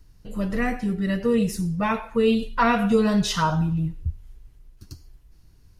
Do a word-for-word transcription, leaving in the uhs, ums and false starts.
Quadrati operatori subacquei avio-lanciabili.